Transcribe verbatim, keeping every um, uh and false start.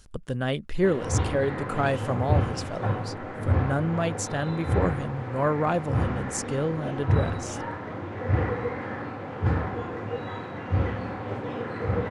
But the knight peerless carried the cry from all his fellows, for none might stand before him, nor rival him in skill and address.